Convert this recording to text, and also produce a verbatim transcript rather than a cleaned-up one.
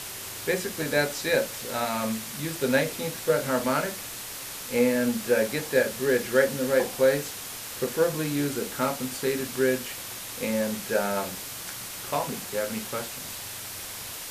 basically that's it. Um, use the nineteenth fret harmonic and uh, get that bridge right in the right place. Preferably use a compensated bridge, and um, call me if you have any questions.